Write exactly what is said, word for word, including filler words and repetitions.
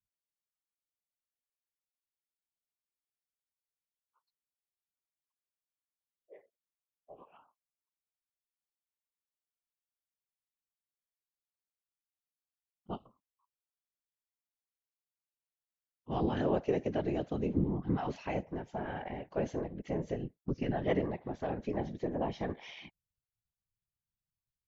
والله هو كده كده الرياضة دي مهمة أوي في حياتنا، فكويس إنك بتنزل وكده، غير إنك مثلا في ناس بتنزل عشان